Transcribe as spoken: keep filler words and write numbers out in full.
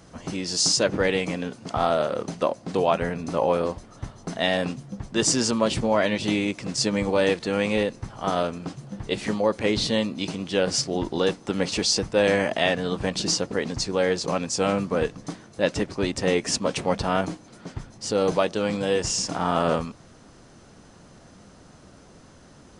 He's just separating in uh, the, the water and the oil. And this is a much more energy-consuming way of doing it. Um, if you're more patient, you can just let the mixture sit there and it'll eventually separate into two layers on its own, but that typically takes much more time. So by doing this, um,